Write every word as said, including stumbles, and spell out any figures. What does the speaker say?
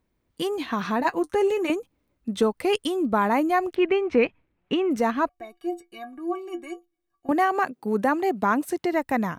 ᱤᱧ ᱦᱟᱦᱟᱲᱟᱜ ᱩᱛᱟᱹᱨ ᱞᱤᱱᱟᱹᱧ ᱡᱚᱠᱷᱮᱡ ᱤᱧ ᱵᱟᱰᱟᱭ ᱧᱟᱢ ᱠᱤᱫᱟᱹᱧ ᱡᱮ ᱤᱧ ᱡᱟᱦᱟᱸ ᱯᱮᱠᱮᱡᱽ ᱮᱢ ᱨᱩᱣᱟᱹᱲ ᱞᱤᱫᱟᱹᱧ ᱚᱱᱟ ᱟᱢᱟᱜ ᱜᱩᱫᱟᱹᱢ ᱨᱮ ᱵᱟᱝ ᱥᱮᱴᱮᱨ ᱟᱠᱟᱱᱟ ᱾